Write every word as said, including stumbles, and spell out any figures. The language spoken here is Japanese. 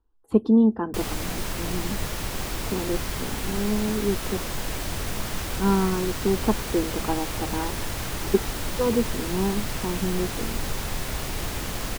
責任感とかもですよね。そうですよね。雪、ああ、雪キャプテンとかだったら、そうですね。大変ですね。